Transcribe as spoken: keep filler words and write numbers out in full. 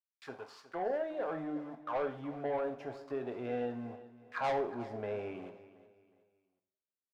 to the story, or are you are you more interested in how it was made?